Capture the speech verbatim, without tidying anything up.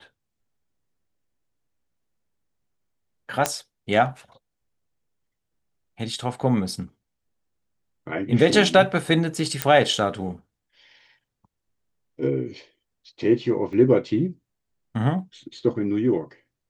Krass, ja, hätte ich drauf kommen müssen. In Eigentlich welcher schon, Stadt ne? befindet sich die Freiheitsstatue? Äh, Statue of Liberty, Mhm. das ist doch in New York.